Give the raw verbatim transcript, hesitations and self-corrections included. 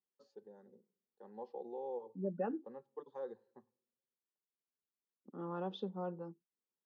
ممثل يعني، كان ما شاء الله ده بجد؟ فنان في كل حاجة. انا ما اعرفش الحوار ده.